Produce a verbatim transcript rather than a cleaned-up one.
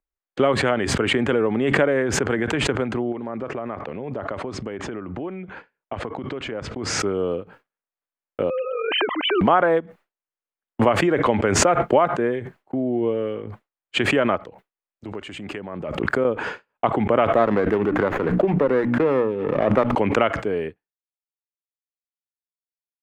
Klaus Iohannis, președintele României, care se pregătește pentru un mandat la NATO, nu? Dacă a fost băiețelul bun, a făcut tot ce i-a spus uh, uh, mare, va fi recompensat, poate, cu uh, șefia NATO, după ce își încheie mandatul. Că a cumpărat arme de unde trebuia să le cumpere, că a dat contracte